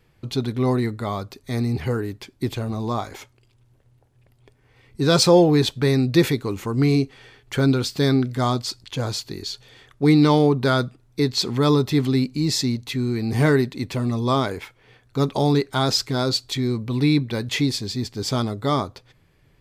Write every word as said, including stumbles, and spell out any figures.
to the glory of God and inherit eternal life. It has always been difficult for me to understand God's justice. We know that it's relatively easy to inherit eternal life. God only asks us to believe that Jesus is the Son of God.